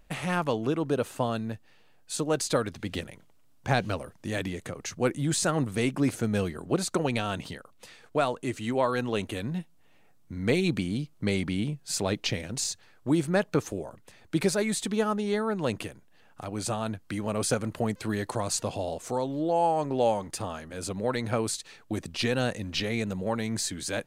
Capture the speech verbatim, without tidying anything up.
have a little bit of fun. So let's start at the beginning. Pat Miller, the idea coach. What you sound vaguely familiar. What is going on here? Well, if you are in Lincoln, maybe, maybe, slight chance, we've met before because I used to be on the air in Lincoln. I was on B one oh seven point three across the hall for a long, long time as a morning host with Jenna and Jay in the morning, Suzette